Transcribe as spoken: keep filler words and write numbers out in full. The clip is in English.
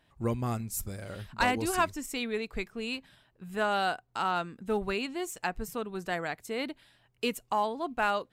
romance there. I we'll do see. have to say really quickly, the um the way this episode was directed, it's all about